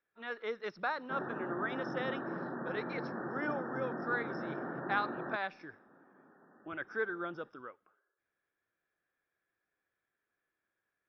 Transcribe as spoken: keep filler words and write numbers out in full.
Now, it's bad enough in an arena setting, but it gets real, real crazy out in the pasture when a critter runs up the rope.